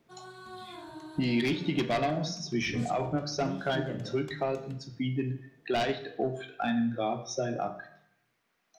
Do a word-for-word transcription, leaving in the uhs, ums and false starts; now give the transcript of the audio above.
Die richtige Balance zwischen Aufmerksamkeit und Zurückhaltung zu finden, gleicht oft einem Drahtseilakt.